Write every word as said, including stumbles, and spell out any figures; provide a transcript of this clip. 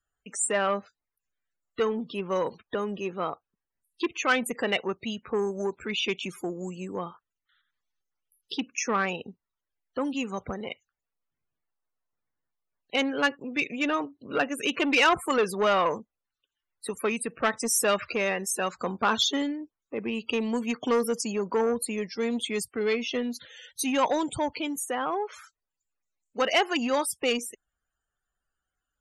excel. Don't give up. Don't give up. Keep trying to connect with people who appreciate you for who you are. Keep trying. Don't give up on it. And like, you know, like it can be helpful as well. So for you to practice self-care and self-compassion, maybe it can move you closer to your goal, to your dreams, to your aspirations, to your own token self. Whatever your space